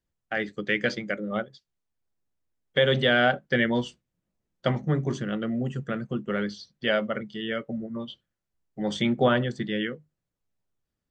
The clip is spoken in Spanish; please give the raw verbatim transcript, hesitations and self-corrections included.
a discotecas y en carnavales, pero ya tenemos, estamos como incursionando en muchos planes culturales. Ya Barranquilla lleva como unos, como cinco años, diría yo,